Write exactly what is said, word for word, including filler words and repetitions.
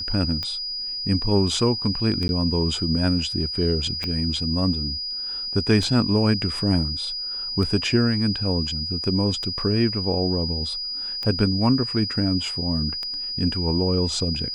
penance, imposed so completely on those who managed the affairs of James in London that they sent Lloyd to France with the cheering intelligence that the most depraved of all rebels had been wonderfully transformed into a loyal subject.